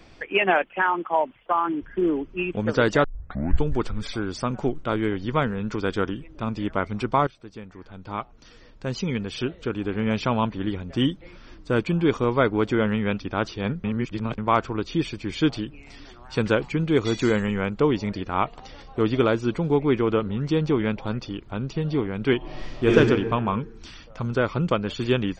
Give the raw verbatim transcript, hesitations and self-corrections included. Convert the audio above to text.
In a town called Sanku, east 我们在加图东部城市桑库，大约有一万人住在这里，当地百分之八十的建筑坍塌。但幸运的是，这里的人员伤亡比例很低。在军队和外国救援人员抵达前，民兵挖出了七十具尸体。现在军队和救援人员都已经抵达，有一个来自中国贵州的民间救援团体蓝天救援队也在这里帮忙。他们在很短的时间里